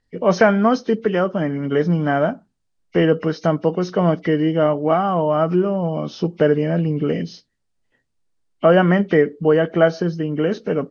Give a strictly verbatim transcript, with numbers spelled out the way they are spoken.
O sea, no estoy peleado con el inglés ni nada, pero pues tampoco es como que diga, wow, hablo súper bien el inglés. Obviamente voy a clases de inglés, pero